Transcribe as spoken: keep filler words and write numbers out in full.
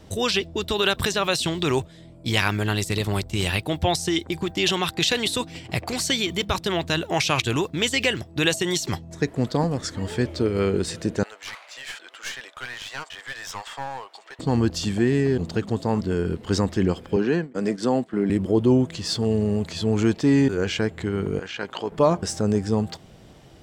projet autour de la préservation de l'eau. Hier à Melun, les élèves ont été récompensés. Écoutez Jean-Marc Chanusso, conseiller départemental en charge de l'eau, mais également de l'assainissement. Très content parce qu'en fait, euh, c'était un objectif de toucher les collégiens. J'ai vu des enfants complètement motivés, très contents de présenter leur projet. Un exemple, les brocs d'eau qui sont, qui sont jetés à chaque, à chaque repas. C'est un exemple